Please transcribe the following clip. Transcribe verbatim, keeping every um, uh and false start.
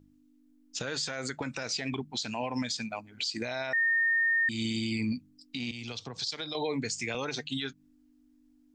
¿Sabes? O sea, haz de cuenta, hacían grupos enormes en la universidad y, y los profesores, luego investigadores, aquí yo